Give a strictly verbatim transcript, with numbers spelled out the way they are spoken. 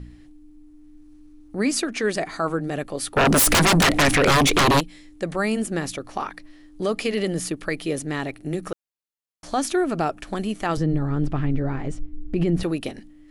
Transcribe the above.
Researchers at Harvard Medical School discovered that after age eighty, the brain's master clock, located in the suprachiasmatic nucleus, a cluster of about twenty thousand neurons behind your eyes, begins to weaken.